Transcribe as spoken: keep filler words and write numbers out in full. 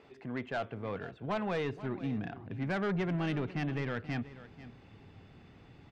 can reach out to voters. One way is through email. If you've ever given money to a candidate or a campaign,